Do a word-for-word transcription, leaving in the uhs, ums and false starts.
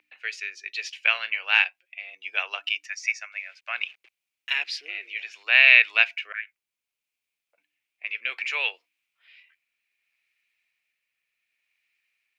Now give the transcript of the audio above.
versus it just fell in your lap and you got lucky to see something that was funny. Absolutely. And you're just led left to right. And you have no control.